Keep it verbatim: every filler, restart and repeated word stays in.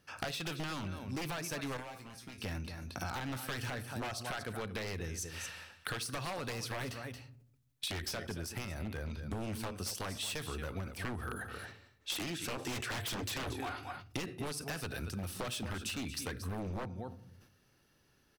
I should have known. Levi said you were arriving this weekend. Uh, I'm afraid I've lost track of what day it is. Curse of the holidays, right? She accepted his hand, and Boone felt the slight shiver that went through her. She felt the attraction, too. It was evident in the flush in her cheeks that grew more